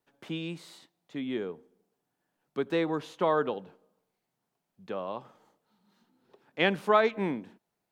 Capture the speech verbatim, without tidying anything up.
peace to you. But they were startled, duh, and frightened.